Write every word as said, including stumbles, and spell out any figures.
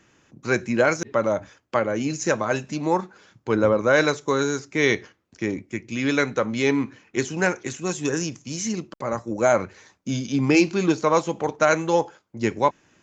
retirarse para, para irse a Baltimore, pues la verdad de las cosas es que, que, que Cleveland también es una, es una ciudad difícil para jugar, y, y Mayfield lo estaba soportando, llegó a